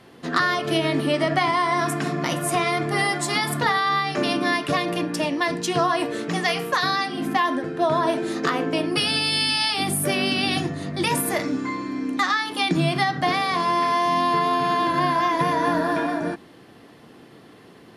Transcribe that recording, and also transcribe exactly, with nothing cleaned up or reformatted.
I can hear the bells, my temperature's climbing. I can't contain my joy, cause I finally found the boy I've been missing. Listen, I can hear the bells.